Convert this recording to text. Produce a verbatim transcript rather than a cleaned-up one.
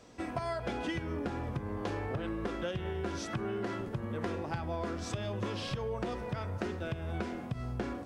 Barbecue when the day is through, and we'll have ourselves a sure enough country dance.